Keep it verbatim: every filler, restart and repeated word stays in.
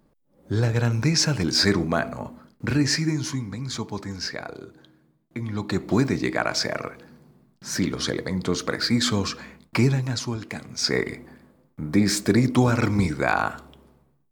La grandeza del ser humano reside en su inmenso potencial, en lo que puede llegar a ser, si los elementos precisos quedan a su alcance. Distrito Armida.